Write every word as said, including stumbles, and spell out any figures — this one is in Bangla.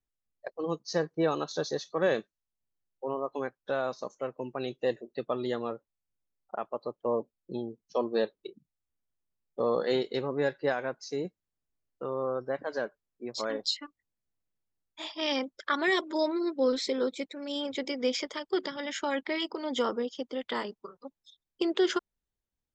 এখন হচ্ছে আর কি অনার্সটা শেষ করে কোনো রকম একটা সফটওয়্যার কোম্পানিতে ঢুকতে পারলেই আমার আপাতত উম, চলবে আর কি। তো এই এভাবে আর কি আগাচ্ছি। তো দেখা যাক কি আচ্ছা হয়। আচ্ছা। হ্যাঁ, আমার আব্বু আম্মু বলছিল যে তুমি যদি দেশে থাকো তাহলে সরকারি কোনো জবের ক্ষেত্রে ট্রাই করো, কিন্তু